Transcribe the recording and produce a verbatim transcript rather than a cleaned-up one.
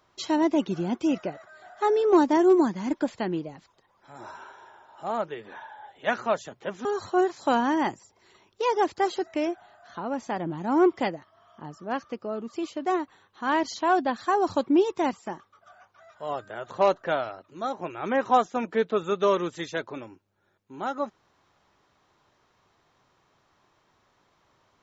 شود اگریت دیرگد. همین مادر و مادر گفته میرفت. ها دیگه یک خواهد طفل خورد خواهد. یک هفته شد که خواه سر مرام کده. از وقت که عروسی شده هر شو ده خواه خود میترسه. عادت خود کرد. من خود نمیخواستم که تو زود عروسی شکنم. ما گفت